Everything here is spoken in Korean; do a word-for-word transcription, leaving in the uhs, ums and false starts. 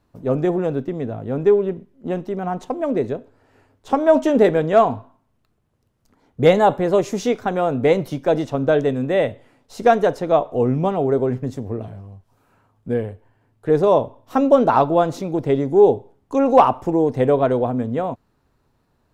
연대훈련도 뜁니다. 연대훈련 뛰면 한 천 명 되죠. 천 명쯤 되면요. 맨 앞에서 휴식하면 맨 뒤까지 전달되는데 시간 자체가 얼마나 오래 걸리는지 몰라요. 네. 그래서 한 번 낙오한 친구 데리고 끌고 앞으로 데려가려고 하면요.